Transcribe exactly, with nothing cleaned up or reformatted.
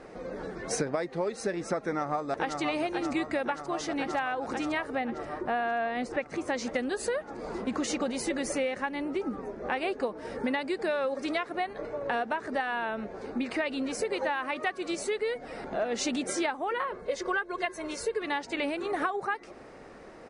Zerbait hoi, zer izaten ahal? Aste lehen guk barkosen eta urdinarben uh, inspektriz agiten duzu, ikusiko dizugu ze erranen din, ageiko. Mena guk uh, urdinarben uh, bar da bilkua egin dizugu eta haitatu dizugu uh, segitzia hola, eskola blokatzen dizugu, mena aste lehenin haurak